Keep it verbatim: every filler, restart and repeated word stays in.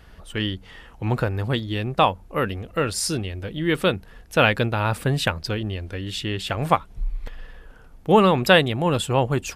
所以我们可能会延到二零二四年的一月份再来跟大家分享这一年的一些想法。不过呢，我们在年末的时候会出